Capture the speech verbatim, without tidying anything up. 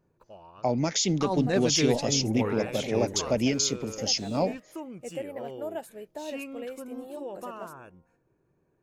El màxim de puntuació assolible per l'experiència professional